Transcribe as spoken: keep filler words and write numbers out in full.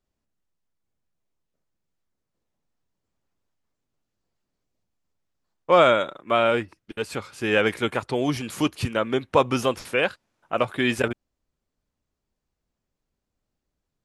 Ouais, bah oui, bien sûr. C'est avec le carton rouge une faute qu'il n'a même pas besoin de faire, alors qu'ils avaient